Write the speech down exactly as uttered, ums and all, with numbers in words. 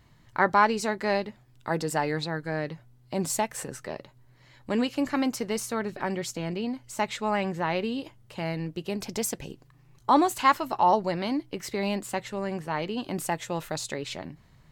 Our bodies are good, our desires are good, and sex is good. When we can come into this sort of understanding, sexual anxiety can begin to dissipate. Almost half of all women experience sexual anxiety and sexual frustration.